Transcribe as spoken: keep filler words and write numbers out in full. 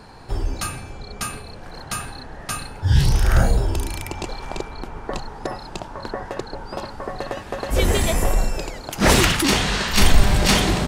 준비됐어.